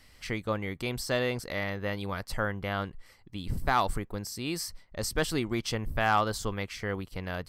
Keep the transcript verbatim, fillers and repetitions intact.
Make sure you go into your game settings, and then you want to turn down the foul frequencies, especially reach and foul. This will make sure we can uh,